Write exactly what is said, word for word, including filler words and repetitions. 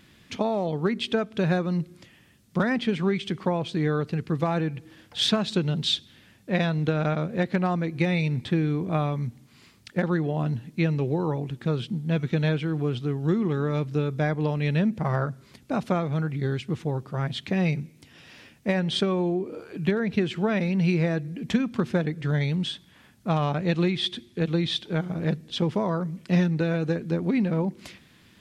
tall, reached up to heaven. Branches reached across the earth, and it provided sustenance and uh, economic gain to um, everyone in the world, because Nebuchadnezzar was the ruler of the Babylonian Empire about five hundred years before Christ came. And so during his reign, he had two prophetic dreams, uh, at least at least uh, at, so far, and uh, that, that we know.